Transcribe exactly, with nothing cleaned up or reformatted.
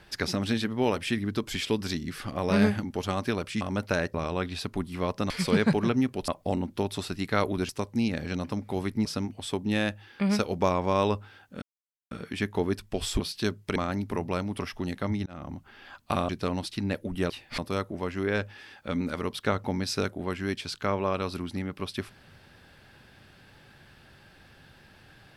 Dneska samozřejmě, že by bylo lepší, kdyby to přišlo dřív, ale mm. pořád je lepší, máme teď, ale když se podíváte na co je podle mě podstatné, on to, co se týká udržitelný je, že na tom covidní jsem osobně mm. se obával, že covid posunul prostě primární problému trošku někam jinam a udržitelnosti neudělat. Na to, jak uvažuje Evropská komise, jak uvažuje česká vláda s různými prostě